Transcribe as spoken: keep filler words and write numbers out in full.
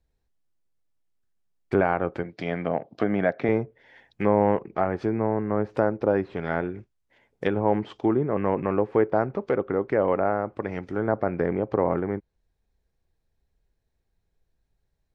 Claro, te entiendo. Pues mira que no, a veces no, no es tan tradicional el homeschooling o no, no lo fue tanto, pero creo que ahora, por ejemplo, en la pandemia probablemente